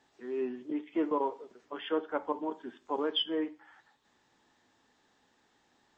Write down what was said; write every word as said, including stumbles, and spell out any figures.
z Miejskiego Ośrodka Pomocy Społecznej